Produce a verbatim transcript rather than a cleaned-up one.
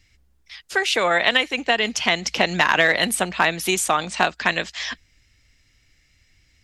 For sure. And I think that intent can matter. And sometimes these songs have kind of